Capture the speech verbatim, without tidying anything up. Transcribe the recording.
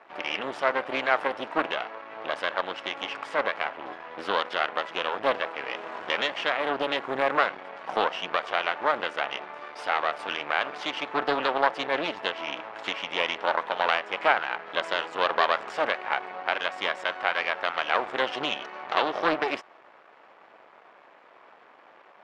ترین و سادەترین ئافرەتی کووردە لەسەر هەموو شتێکیش قسە دەکات و زۆر جار بەشگەرەوە دەردەکەوێت. دەمێک شاعر و دەمێک هونەرمەند خۆشی بە چالاکوان دەزانێت. ساوات سولەیمان کچێکی کوردە و لە وڵاتی نەرویج دەژی، کچێکی دیاری تۆڕە کۆمەڵایەتیەکانە، لەسەر زۆر بابەت قسە دەکات، هەر لە سیاسەت تا دەگاتە مەلا و فرەژنی. ئەو خۆی بە